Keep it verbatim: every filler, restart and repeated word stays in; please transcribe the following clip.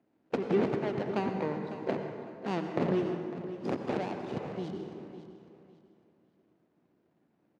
Produce by the founders and free scratch free.